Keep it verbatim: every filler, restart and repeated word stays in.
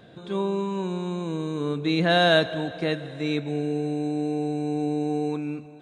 بها تكذبون